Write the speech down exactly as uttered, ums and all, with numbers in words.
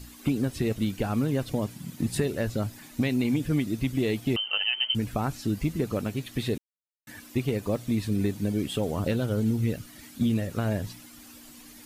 gener til at blive gammel. Jeg tror selv, altså, mændene i min familie, de bliver ikke, min fars side, de bliver godt nok ikke specielt. Det kan jeg godt blive sådan lidt nervøs over allerede nu her, i en alder af